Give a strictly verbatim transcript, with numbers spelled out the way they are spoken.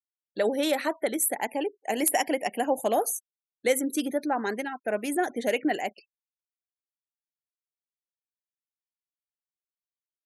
لو هي حتى لسه اكلت لسه اكلت اكلها وخلاص لازم تيجي تطلع من عندنا على الترابيزه تشاركنا الاكل.